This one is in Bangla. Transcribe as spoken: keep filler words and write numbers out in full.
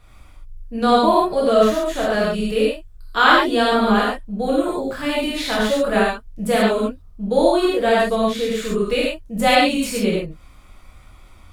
নবম ও দশম শতাব্দীতে আল ইয়ামামার বনু উখাইলির শাসকরা যেমন বৌইদ রাজবংশের শুরুতে জাইদি ছিলেন।